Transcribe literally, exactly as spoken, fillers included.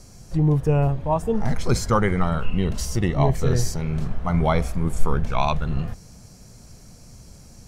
You moved to Boston? I actually started in our New York City New York office, City. and my wife moved for a job, and